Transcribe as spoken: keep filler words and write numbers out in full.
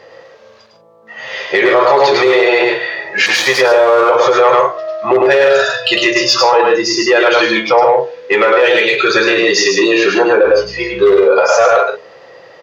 Et lui raconte, mais je suis un orphelin, mon père qui était tisserand est décédé à l'âge de huit ans, et ma mère il y a quelques années est décédée, je viens de la petite ville de Assad.